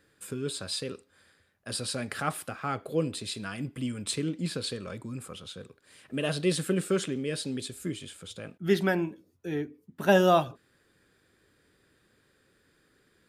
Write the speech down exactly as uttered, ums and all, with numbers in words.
føde sig selv. Altså så en kraft, der har grund til sin egen bliven til i sig selv, og ikke uden for sig selv. Men altså det er selvfølgelig fødsel i mere sådan metafysisk forstand. Hvis man øh, breder